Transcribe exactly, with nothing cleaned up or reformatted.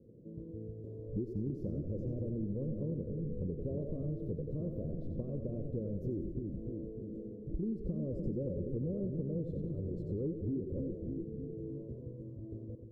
This Nissan has had only one owner, and it qualifies for the Carfax buyback guarantee. Please call us today for more information on this great vehicle.